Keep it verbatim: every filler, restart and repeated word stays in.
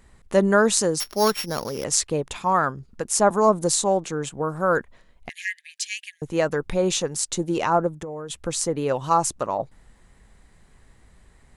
The nurses fortunately escaped harm, but several of the soldiers were hurt and had to be taken with the other patients to the out-of-doors Presidio Hospital.